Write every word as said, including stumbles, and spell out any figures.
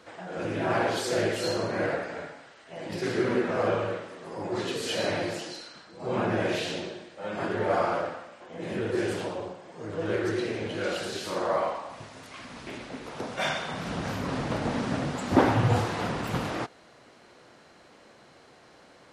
of the United States of America, and to the republic for which it stands, one nation, under God, indivisible, with liberty and justice for all.